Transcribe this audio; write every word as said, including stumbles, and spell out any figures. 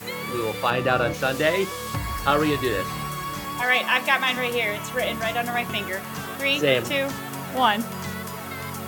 We will find out on Sunday. How are you gonna do this? All right, I've got mine right here. It's written right under my finger. Three, Same. two, one.